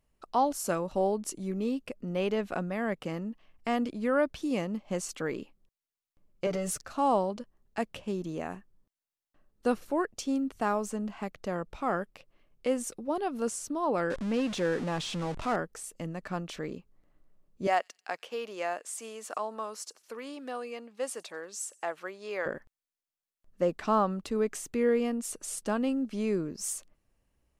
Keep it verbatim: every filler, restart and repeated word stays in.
also holds unique Native American and European history. It is called Acadia. The fourteen thousand hectare park is one of the smaller major national parks in the country. Yet Acadia sees almost three million visitors every year. They come to experience stunning views,